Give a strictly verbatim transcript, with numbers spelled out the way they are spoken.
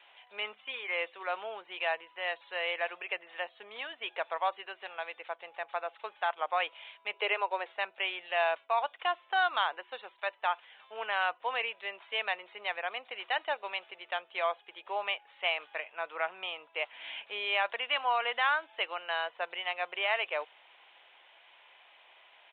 mensile sulla musica di Slash e la rubrica di Slash Music. A proposito, se non avete fatto in tempo ad ascoltarla, poi metteremo come sempre il podcast, ma adesso ci aspetta un pomeriggio insieme all'insegna veramente di tanti argomenti, di tanti ospiti, come sempre naturalmente, e apriremo le danze con Sabrina Gabriele, che è